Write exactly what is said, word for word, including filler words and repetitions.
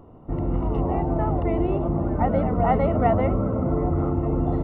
They're so pretty. Are they, are they brothers?